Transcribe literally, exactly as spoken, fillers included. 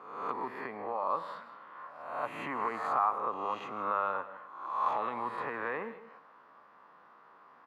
The good thing was, a few weeks after launching the Collingwood T V,